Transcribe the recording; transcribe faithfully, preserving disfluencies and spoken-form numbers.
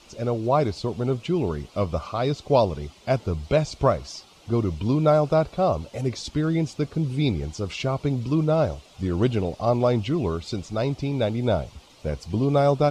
and a wide assortment of jewelry of the highest quality at the best price. Go to Blue Nile dot com and experience the convenience of shopping Blue Nile, the original online jeweler since nineteen ninety-nine. That's Blue Nile dot com.